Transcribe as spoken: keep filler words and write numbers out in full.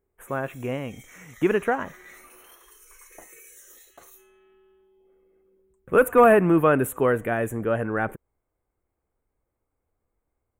slash gang. Give it a try. Let's go ahead and move on to scores, guys, and go ahead and wrap